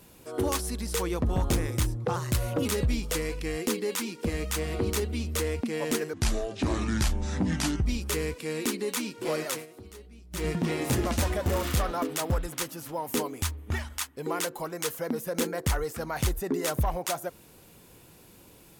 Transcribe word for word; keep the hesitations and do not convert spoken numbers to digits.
Four cities for your pockets. Ah, it a big keke, it a big keke, it a big keke. It a big keke, it a big keke. See my pocket don't turn up, now what these bitches want from me. The man they calling me friend, me say me make carry, say my hit it there, for home class.